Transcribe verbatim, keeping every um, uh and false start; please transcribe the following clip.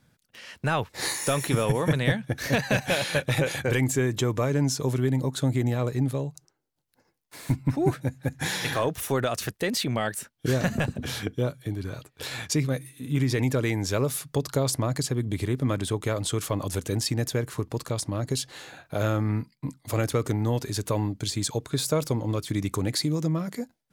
Nou, dankjewel hoor, meneer. Brengt uh, Joe Bidens overwinning ook zo'n geniale inval? Oeh, ik hoop voor de advertentiemarkt. Ja, ja, inderdaad. Zeg maar, jullie zijn niet alleen zelf podcastmakers, heb ik begrepen, maar dus ook ja, een soort van advertentienetwerk voor podcastmakers. Um, vanuit welke nood is het dan precies opgestart? Om, omdat jullie die connectie wilden maken?